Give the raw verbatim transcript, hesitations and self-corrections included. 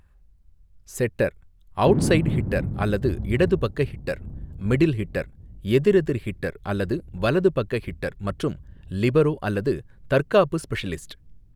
செட்டர், outside hitter அல்லது இடது பக்க ஹிட்டர், மிடில் ஹிட்டர், எதிரெதிர் ஹிட்டர் அல்லது வலது பக்க ஹிட்டர் மற்றும் லிபரோ அல்லது தற்காப்பு ஸ்பெஷலிஸ்ட்.